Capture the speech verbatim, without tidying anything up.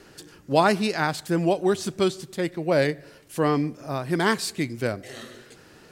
why he asked them, what we're supposed to take away from uh, him asking them.